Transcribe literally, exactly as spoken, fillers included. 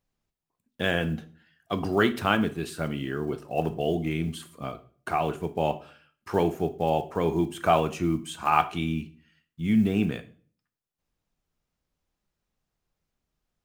And a great time at this time of year with all the bowl games, uh, college football, pro football, pro hoops, college hoops, hockey, you name it.